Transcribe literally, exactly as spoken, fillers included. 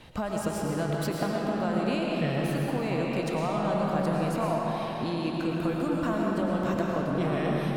비판이 있었습니다. 녹색당 활동가들이 네. 포스코에 이렇게 저항을 하는 과정에서 이 그 벌금 판정을 받았거든요. 네.